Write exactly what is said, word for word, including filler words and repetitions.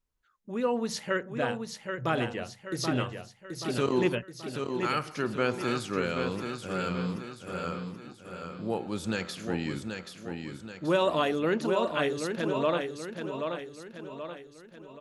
We always heard we that. Always heard Balija. It's enough. It's enough. So, Live it. so Live after it. Beth Israel, um, um, um, what was next for you? Next for you? Well, I learned a lot. I learned a lot. I spent a lot. I spent a lot.